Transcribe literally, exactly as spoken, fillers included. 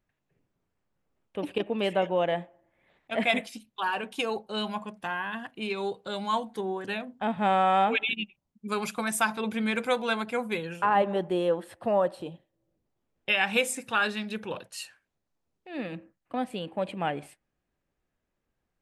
Tô, fiquei com medo agora. Eu quero que fique claro que eu amo a Cotar e eu amo a autora. Aham. Porém, vamos começar pelo primeiro problema que eu vejo. Ai, meu Deus, conte. É a reciclagem de plot. Hum, como assim? Conte mais.